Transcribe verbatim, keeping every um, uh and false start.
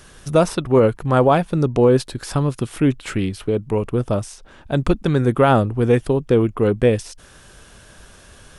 Thus at work, my wife and the boys took some of the fruit trees we had brought with us, and put them in the ground where they thought they would grow best.